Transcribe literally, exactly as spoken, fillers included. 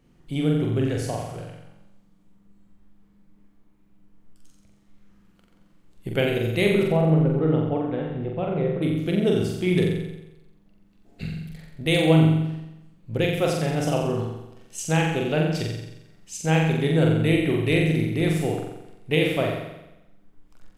even to build a software. இப்போ எனக்கு இந்த டேபிள் ஃபார்மெட்டில் கூட நான் போட்டுட்டேன். இங்கே பாருங்கள் எப்படி பின்னுது ஸ்பீடு. டே ஒன் பிரேக்ஃபாஸ்ட் என்ன சாப்பிடணும், ஸ்நாக்கு லஞ்சு, ஸ்நாக்கு டின்னர், டே two, day three, day four, day five.